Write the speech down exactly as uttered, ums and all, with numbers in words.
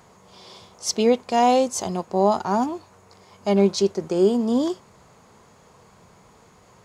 Spirit guides, ano po ang energy today ni